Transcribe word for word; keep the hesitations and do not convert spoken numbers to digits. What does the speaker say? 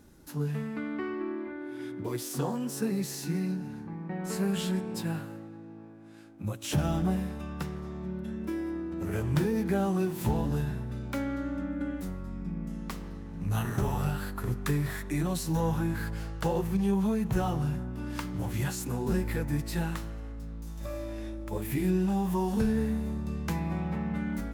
бо й сонце, і сіль – це життя. Ночами ремигали воли на рогах крутих і розлогих, повню гойдали, мов яснолике дитя, повільно воли.